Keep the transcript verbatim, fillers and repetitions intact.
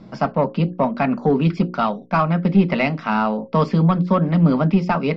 เฉพาะกิจป้องกันโควิด สิบเก้า กล่าวในพิธีแถลงข่าวต่อสื่อมวลชนในมื้อวันที่ยี่สิบเอ็ด